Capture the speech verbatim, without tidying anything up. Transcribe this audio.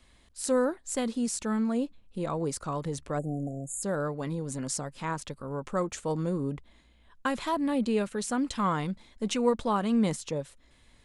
"Sir," said he sternly, he always called his brother-in-law sir when he was in a sarcastic or reproachful mood, "I've had an idea for some time that you were plotting mischief.